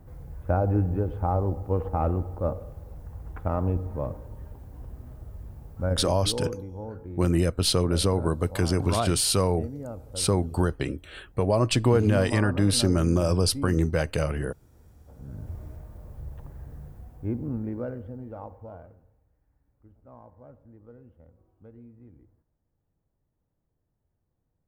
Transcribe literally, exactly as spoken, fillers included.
सायुज्य, सारूप, sarukka, samitva. Exhausted when the episode is over because it was right. just so, so gripping. But why don't you go ahead and uh, introduce him and uh, let's bring him back out here. Even liberation is offered. Krishna offers liberation very easily.